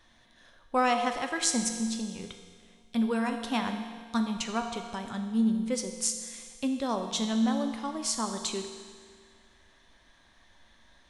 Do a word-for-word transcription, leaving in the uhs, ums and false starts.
where I have ever since continued, and where I can, uninterrupted by unmeaning visits, indulge in a melancholy solitude